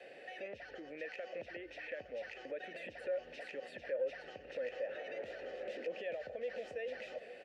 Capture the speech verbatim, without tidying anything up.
Prêt, que vous n'êtes pas complet, je suis avec moi. On voit tout de suite ça sur superhot point F R. Ok, alors premier conseil,